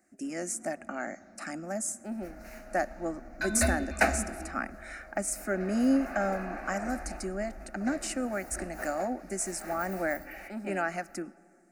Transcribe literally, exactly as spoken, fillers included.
ideas that are timeless, mm-hmm. that will withstand the test of time. As for me, um, I love to do it. I'm not sure where it's going to go. This is one where, mm-hmm. you know, I have to